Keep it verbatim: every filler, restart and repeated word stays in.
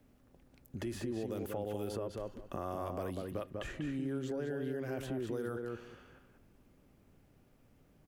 D C will then follow this up uh, about, a, about two years later, a year and a half, two years later.